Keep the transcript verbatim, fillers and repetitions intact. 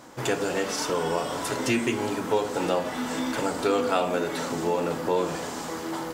Ik heb daar echt zo wat verdieping in geboord en dan kan ik doorgaan met het gewone boren.